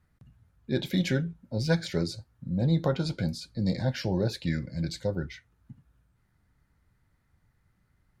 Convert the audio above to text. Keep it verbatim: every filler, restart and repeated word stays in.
It featured, as extras, many participants in the actual rescue and its coverage.